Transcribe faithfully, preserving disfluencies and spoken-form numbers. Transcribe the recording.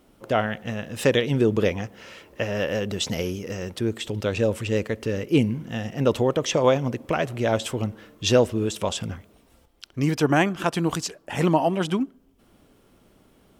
daar uh, verder in wil brengen. Uh, dus nee, uh, natuurlijk stond daar zelfverzekerd uh, in. Uh, en dat hoort ook zo, hè, want ik pleit ook juist voor een zelfbewust Wassenaar. Nieuwe termijn, gaat u nog iets helemaal anders doen?